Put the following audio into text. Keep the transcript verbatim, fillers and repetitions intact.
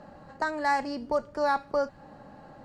Tanglah ribut ke apa.